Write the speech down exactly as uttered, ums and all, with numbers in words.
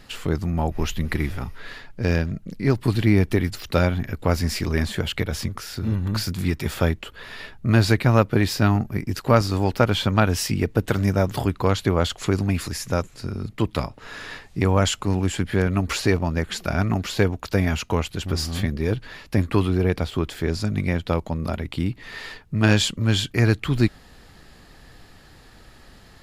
Foi de um mau gosto incrível. Uh, ele poderia ter ido votar quase em silêncio, acho que era assim que se, uhum. que se devia ter feito, mas aquela aparição e de quase voltar a chamar a si a paternidade de Rui Costa, eu acho que foi de uma infelicidade uh, total. Eu acho que o Luís Filipe Vieira não percebe onde é que está, não percebe o que tem às costas para uhum. se defender, tem todo o direito à sua defesa, ninguém o está a condenar aqui, mas, mas era tudo